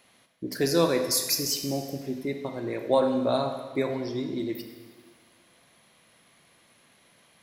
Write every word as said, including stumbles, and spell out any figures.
Le trésor a été successivement complété par les rois lombards Bérenger et Lévy.